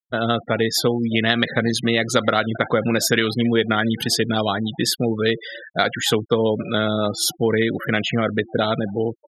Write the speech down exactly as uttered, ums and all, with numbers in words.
tady jsou jiné mechanismy, jak zabránit takovému neserióznímu jednání při sjednávání ty smlouvy, ať už jsou to spory u finančního arbitra nebo